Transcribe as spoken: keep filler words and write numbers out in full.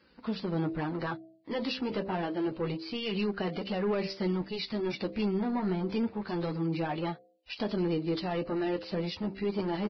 Kështu dhe në pranga. Në dëshmit e para dhe në polici, Riu ka deklaruar se nuk ishte në shtëpinë në momentin kur ka ndodhur ngjarja. shtatëmbëdhjetë vjeçari po merret sërish në pyetje nga